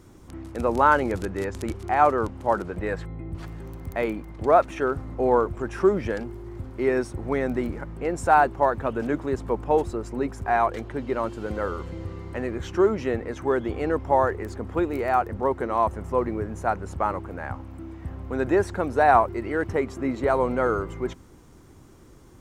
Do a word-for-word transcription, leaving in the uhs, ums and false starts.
In the lining of the disc, the outer part of the disc. A rupture or protrusion is when the inside part called the nucleus pulposus leaks out and could get onto the nerve. And an extrusion is where the inner part is completely out and broken off and floating with inside the spinal canal. When the disc comes out, it irritates these yellow nerves, which